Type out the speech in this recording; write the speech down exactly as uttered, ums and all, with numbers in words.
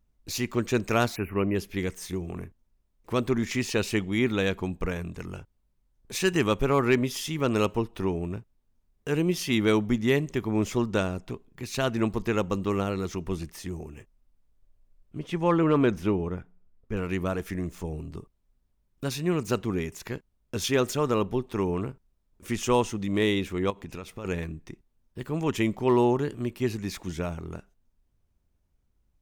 si concentrasse sulla mia spiegazione, quanto riuscisse a seguirla e a comprenderla. Sedeva però remissiva nella poltrona, remissiva e ubbidiente come un soldato che sa di non poter abbandonare la sua posizione. Mi ci volle una mezz'ora per arrivare fino in fondo. La signora Zaturezka si alzò dalla poltrona, fissò su di me i suoi occhi trasparenti e con voce incolore mi chiese di scusarla.